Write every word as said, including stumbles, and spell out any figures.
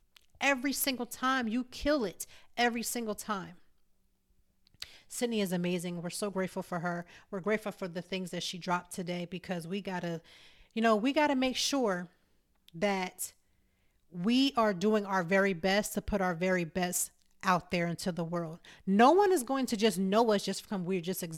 Every single time you kill it, every single time. Sydney is amazing. We're so grateful for her. We're grateful for the things that she dropped today, because we got to, you know, we got to make sure that we are doing our very best to put our very best out there into the world. No one is going to just know us just from we're just